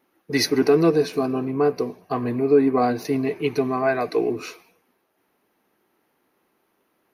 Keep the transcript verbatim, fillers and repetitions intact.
Disfrutando de su anonimato, a menudo iba al cine y tomaba el autobús.